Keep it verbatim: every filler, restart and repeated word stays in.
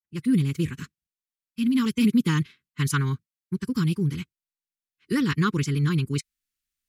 ja kyyneleet virrata. En minä ole tehnyt mitään, hän sanoo, mutta kukaan ei kuuntele. Yöllä naapurisellin nainen kuiskuu.